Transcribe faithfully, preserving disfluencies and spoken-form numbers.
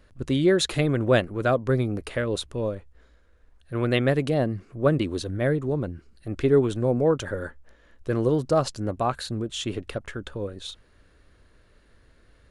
But the years came and went without bringing the careless boy. And when they met again, Wendy was a married woman, and Peter was no more to her than a little dust in the box in which she had kept her toys.